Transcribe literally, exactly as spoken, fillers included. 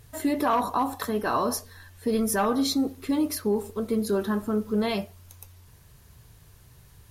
Er führte auch Aufträge aus für den saudischen Königshof und den Sultan von Brunei.